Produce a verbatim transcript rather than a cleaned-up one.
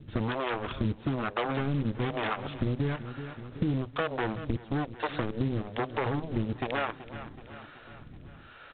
ثمانية وخمسين دولة من بينها أستراليا، في مقابل ثلاثمائة وتسعة دول ضدهم بامتناع